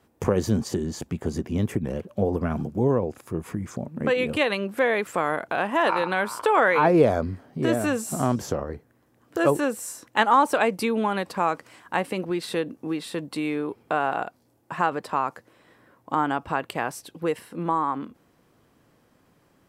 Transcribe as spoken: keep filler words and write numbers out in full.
presences because of the internet all around the world for freeform radio. But you're getting very far ahead uh, in our story. I am. Yeah. This is. I'm sorry. This oh. is, and also I do want to talk. I think we should we should do uh, have a talk on a podcast with Mom.